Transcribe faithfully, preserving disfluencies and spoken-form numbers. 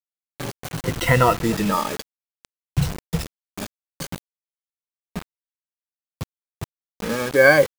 It cannot be denied. Okay.